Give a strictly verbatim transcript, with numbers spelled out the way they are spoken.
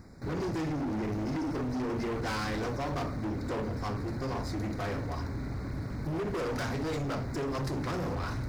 แล้วมึงจะอยู่อย่างนี้อยู่คนเดียวเดียวดายแล้วก็แบบอยู่จมกับความทุกข์ตลอดชีวิตไปหรอวะมึงไม่เปิดโอกาสให้ตัวเองแบบเจอความสุขบ้างหรอวะ